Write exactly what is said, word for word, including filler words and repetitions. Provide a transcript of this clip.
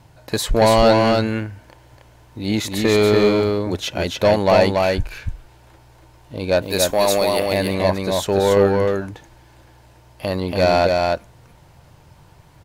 This one, this one these, these two, two, which, which I don't, I don't like. like. You got you this got one this where one you're handing off the sword. sword. And you and got, you got